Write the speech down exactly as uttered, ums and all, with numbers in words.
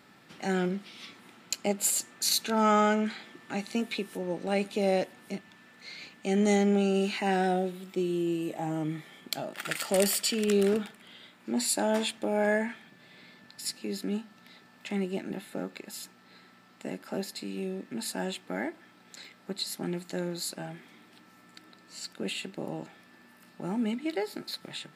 Um, it's strong. I think people will like it. it and then we have the um, oh, the Close to You massage bar. Excuse me, I'm trying to get into focus. The Close to You massage bar, which is one of those um, squishable. Well, maybe it isn't squishable.